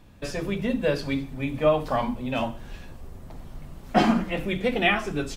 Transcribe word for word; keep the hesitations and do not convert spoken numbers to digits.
If we did this, we, we'd go from, you know, if we pick an acid that's